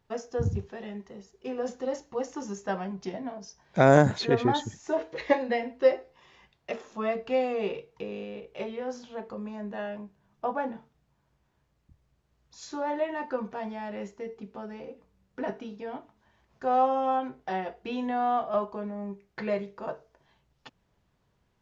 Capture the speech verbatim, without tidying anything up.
puestos diferentes y los tres puestos estaban llenos. Ah, sí, Lo sí, más sí. sorprendente fue que eh, ellos recomiendan, o bueno, suelen acompañar este tipo de platillo con eh, vino o con un clericot.